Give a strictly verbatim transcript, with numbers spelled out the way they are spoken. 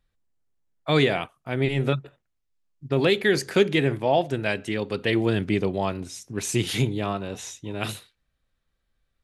Oh yeah. I mean the the Lakers could get involved in that deal, but they wouldn't be the ones receiving Giannis, you know?